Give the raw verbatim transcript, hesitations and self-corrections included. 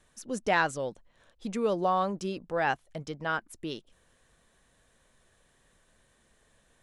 was dazzled. He drew a long, deep breath and did not speak.